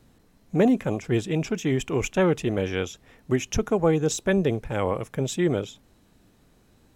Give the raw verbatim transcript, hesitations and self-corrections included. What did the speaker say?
Many countries introduced austerity measures which took away the spending power of consumers.